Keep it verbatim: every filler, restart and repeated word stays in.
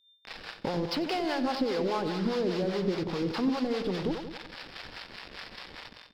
어, 책에는 사실 영화 이후의 이야기들이 거의 삼분의 일 정도?